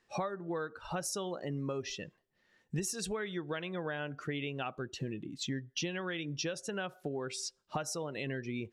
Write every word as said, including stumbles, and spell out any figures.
hard work, hustle, and motion. This is where you're running around creating opportunities. You're generating just enough force, hustle, and energy